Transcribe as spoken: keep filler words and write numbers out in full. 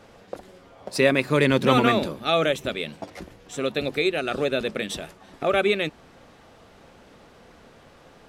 Sea mejor en otro no, momento. No, ahora está bien. Solo tengo que ir a la rueda de prensa. Ahora vienen...